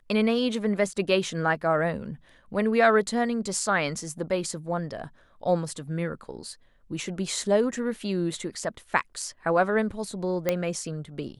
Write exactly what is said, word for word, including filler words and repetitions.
In an age of investigation like our own, when we are returning to science as the base of wonder, almost of miracles, we should be slow to refuse to accept facts, however impossible they may seem to be.